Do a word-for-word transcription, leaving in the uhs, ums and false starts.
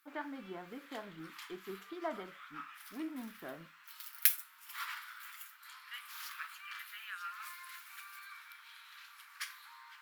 Intermédiaire desservi était Philadelphie, Wilmington.